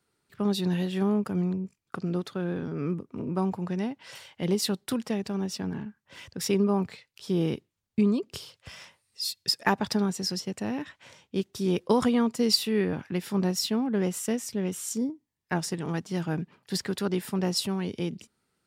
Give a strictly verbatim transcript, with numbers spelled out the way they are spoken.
Dans une région comme, une, comme d'autres euh, banques qu'on connaît, elle est sur tout le territoire national. Donc c'est une banque qui est unique, appartenant à ses sociétaires, et qui est orientée sur les fondations, le S S, le S I. Alors c'est, on va dire, euh, tout ce qui est autour des fondations et, et